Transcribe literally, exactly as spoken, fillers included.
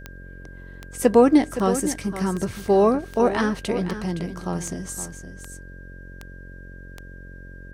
Subordinate clauses can come before or after independent clauses.